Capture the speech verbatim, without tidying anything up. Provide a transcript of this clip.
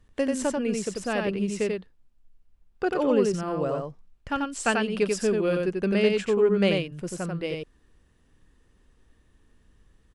Then suddenly subsiding, he said, "But all is now well. Tant Sannie gives her word that the maid shall remain for some day."